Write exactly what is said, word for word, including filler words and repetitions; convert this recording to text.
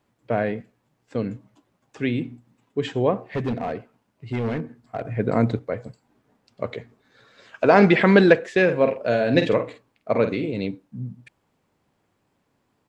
بايثون ثلاثة وش هو hidden eye هي وين هذا hidden eye دوت بايثون. اوكي الان بيحمل لك سيرفر نجرك الردي يعني